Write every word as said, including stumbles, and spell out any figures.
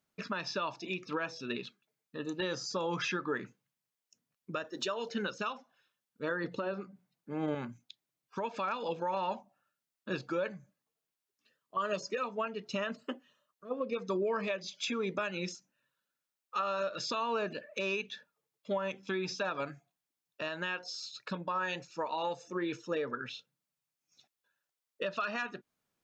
myself to eat the rest of these. It is so sugary. But the gelatin itself, very pleasant. Mm. Profile overall is good. On a scale of one to ten, I will give the Warheads Chewy Bunnies uh, a solid eight point three seven, and that's combined for all three flavors. If I had to